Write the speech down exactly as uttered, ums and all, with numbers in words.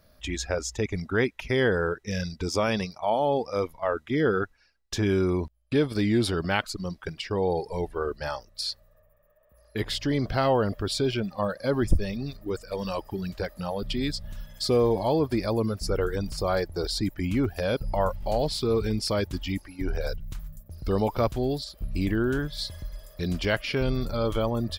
has taken great care in designing all of our gear to give the user maximum control over mounts. Extreme power and precision are everything with L and L cooling technologies, so all of the elements that are inside the C P U head are also inside the G P U head. Thermocouples, heaters, injection of L N